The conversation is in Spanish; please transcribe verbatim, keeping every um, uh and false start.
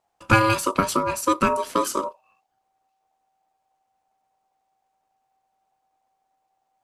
Para la situación así tan difícil.